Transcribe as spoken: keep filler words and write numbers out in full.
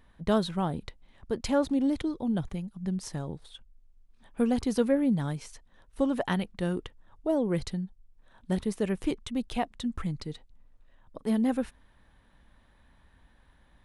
does write, but tells me little or nothing of themselves. Her letters are very nice, full of anecdote, well written, letters that are fit to be kept and printed, but they are never